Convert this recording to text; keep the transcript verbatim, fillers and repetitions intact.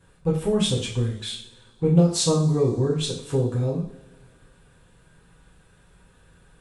But for such brakes, would not some grow worse at full gallop?